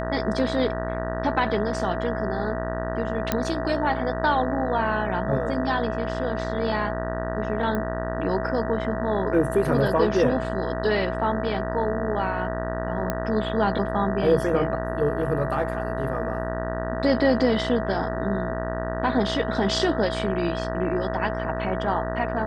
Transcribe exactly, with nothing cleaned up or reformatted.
那就是他把整个小镇可能就是重新规划它的道路啊，然后增加了一些设施呀，嗯、就是让游客过去后住得更舒服，对，方便购物啊，然后住宿啊都方便一些。还有非常有有很多打卡的地方吧？对对对，是的，嗯，它很适很适合去旅旅游打卡拍照，拍出来